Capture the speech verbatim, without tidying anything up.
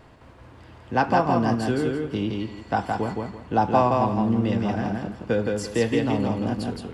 L'apport en nature et, parfois, l'apport en numéraire peuvent différer dans leur nature.